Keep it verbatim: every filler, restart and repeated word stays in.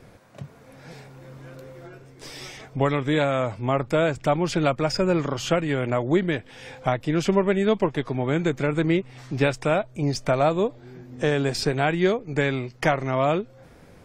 Buenos días, Marta. Estamos en la Plaza del Rosario, en Agüime. Aquí nos hemos venido porque, como ven, detrás de mí ya está instalado el escenario del carnaval